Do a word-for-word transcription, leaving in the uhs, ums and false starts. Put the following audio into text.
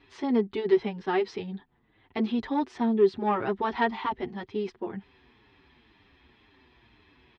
Syn'd do the things I've seen, and he told Saunders more of what had happened at Eastbourne.